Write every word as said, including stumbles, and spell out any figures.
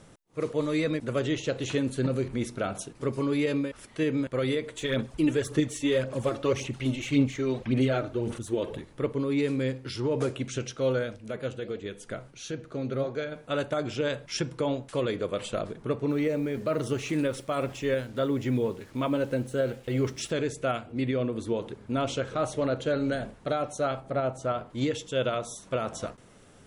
Proponujemy dwadzieścia tysięcy nowych miejsc pracy. Proponujemy w tym projekcie inwestycje o wartości pięćdziesiąt miliardów złotych. Proponujemy żłobek i przedszkole dla każdego dziecka. Szybką drogę, ale także szybką kolej do Warszawy. Proponujemy bardzo silne wsparcie dla ludzi młodych. Mamy na ten cel już czterysta milionów złotych. Nasze hasło naczelne: praca, praca, jeszcze raz praca.